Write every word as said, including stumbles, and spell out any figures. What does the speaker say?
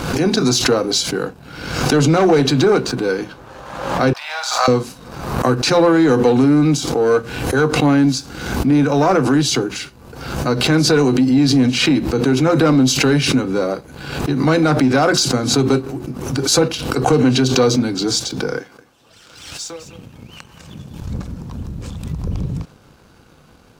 into the stratosphere. There's no way to do it today. Ideas of artillery or balloons or airplanes need a lot of research. Uh, Ken said it would be easy and cheap, but there's no demonstration of that. It might not be that expensive, but th- such equipment just doesn't exist today. So